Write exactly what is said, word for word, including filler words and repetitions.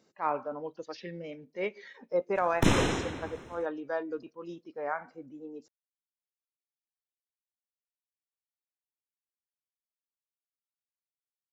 scaldano molto facilmente, eh, però ecco, mi sembra che poi a livello di politica e anche di iniziativa